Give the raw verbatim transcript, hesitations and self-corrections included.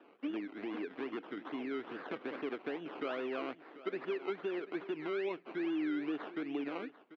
the, the bigger tortillas and stuff, that sort of thing. So, uh, but is there, is there, is there more to this than we know?